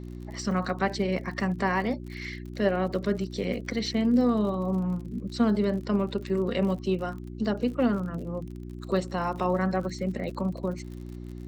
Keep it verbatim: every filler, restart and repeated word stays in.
sono capace a cantare, però dopodiché crescendo mh, sono diventata molto più emotiva. Da piccola non avevo questa paura, andavo sempre ai concorsi.